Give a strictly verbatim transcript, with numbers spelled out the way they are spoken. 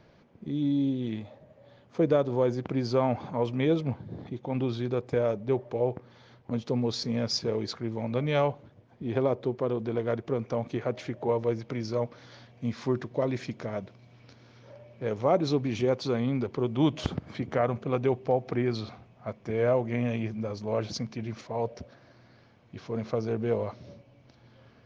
e foi dado voz de prisão aos mesmos e conduzido até a Delpol, onde tomou ciência o escrivão Daniel e relatou para o delegado de plantão, que ratificou a voz de prisão em furto qualificado. É, vários objetos ainda, produtos, ficaram pela Delpol presos, até alguém aí das lojas sentirem falta e forem fazer B O